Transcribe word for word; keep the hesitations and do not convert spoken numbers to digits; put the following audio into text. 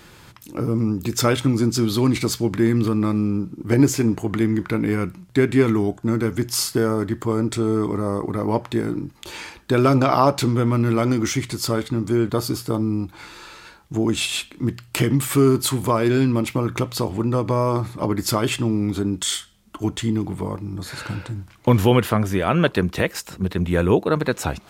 Ähm, die Zeichnungen sind sowieso nicht das Problem, sondern wenn es denn ein Problem gibt, dann eher der Dialog, ne? Der Witz, der, die Pointe oder, oder überhaupt der, der lange Atem, wenn man eine lange Geschichte zeichnen will. Das ist dann, wo ich mit kämpfe zuweilen. Manchmal klappt es auch wunderbar, aber die Zeichnungen sind Routine geworden, das ist kein Ding. Und womit fangen Sie an? Mit dem Text, mit dem Dialog oder mit der Zeichnung?